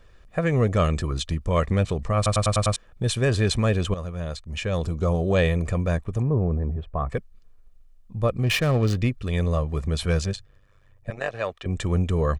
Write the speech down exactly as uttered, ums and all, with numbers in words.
Having regard to his departmental process, Miss Vezius might as well have asked Michel to go away and come back with the moon in his pocket. But Michel was deeply in love with Miss Vezius, and that helped him to endure.